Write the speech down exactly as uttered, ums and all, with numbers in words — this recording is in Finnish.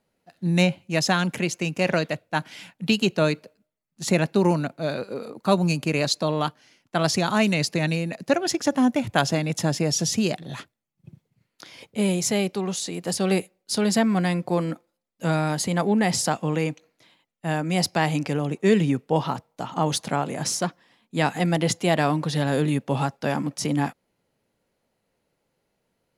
ne, ja sä Ann-Kristiin kerroit, että digitoit siellä Turun ö, kaupunginkirjastolla tällaisia aineistoja, niin törmäsitkö sä tähän tehtaaseen itse asiassa siellä? Ei, se ei tullut siitä. Se oli, se oli semmoinen, kun ö, siinä unessa oli, ö, miespäähenkilö oli öljypohatta Australiassa. Ja en mä edes tiedä, onko siellä öljypohattoja, mutta siinä